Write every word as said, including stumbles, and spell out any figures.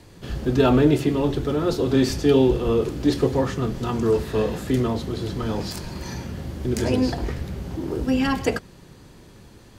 that there are many female entrepreneurs, or there is still a disproportionate number of uh, females versus males in the business? I mean, we have to